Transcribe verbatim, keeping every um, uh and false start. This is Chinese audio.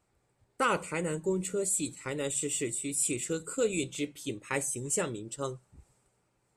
大台南公车系台南市市区汽车客运之品牌形象名称。